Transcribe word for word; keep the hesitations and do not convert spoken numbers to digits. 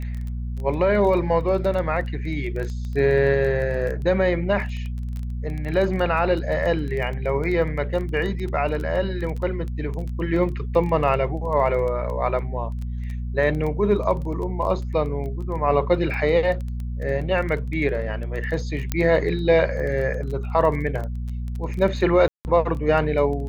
والله هو الموضوع ده انا معاك فيه، بس آه، ده ما يمنعش ان لازما على الاقل، يعني لو هي مكان بعيد يبقى على الاقل مكالمة تليفون كل يوم تطمن على ابوها وعلى وعلى امها. لان وجود الاب والام اصلا ووجودهم على قيد الحياة آه، نعمة كبيرة، يعني ما يحسش بيها الا آه، اللي اتحرم منها. وفي نفس الوقت برضو يعني لو